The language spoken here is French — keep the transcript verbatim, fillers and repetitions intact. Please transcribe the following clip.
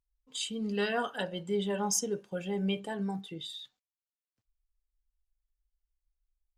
Schindler avait déjà lancé le projet Metal Mantus.